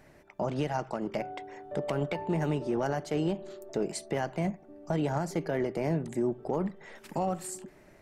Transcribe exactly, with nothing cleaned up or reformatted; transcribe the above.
और ये रहा कॉन्टैक्ट। तो कॉन्टैक्ट में हमें ये वाला चाहिए, तो इस पे आते हैं और यहाँ से कर लेते हैं व्यू कोड और